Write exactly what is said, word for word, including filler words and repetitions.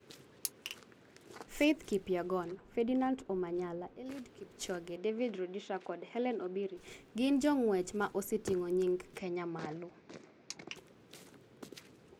Faith Kipyegon, Ferdinand Omanyala, Eliud Kipchoge, David Rudisha kod Hellen Obiri gin jong'wech ma oseting'o nying Kenya malo.